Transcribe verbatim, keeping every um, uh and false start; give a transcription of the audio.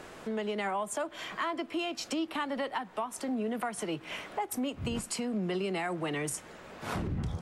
Millionaire also, and a PhD candidate at Boston University. Let's meet these two millionaire winners.